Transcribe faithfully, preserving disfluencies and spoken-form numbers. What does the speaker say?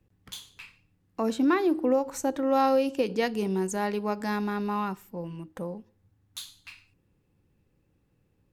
Okimanyi ku lwokusatu lwa wiiki ejja ge mazaalibwa ga maama waffe omuto?